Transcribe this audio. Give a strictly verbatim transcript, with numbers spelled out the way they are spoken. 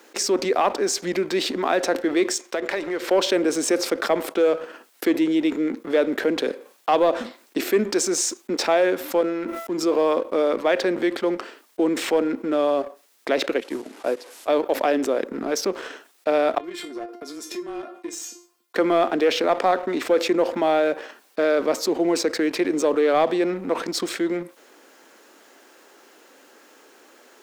nicht so die Art ist, wie du dich im Alltag bewegst, dann kann ich mir vorstellen, dass es jetzt verkrampfter für denjenigen werden könnte. Aber ich finde, das ist ein Teil von unserer äh, Weiterentwicklung und von einer Gleichberechtigung halt, auf allen Seiten, weißt du? Äh, aber wie schon gesagt, also das Thema ist, können wir an der Stelle abhaken. Ich wollte hier nochmal äh, was zur Homosexualität in Saudi-Arabien noch hinzufügen.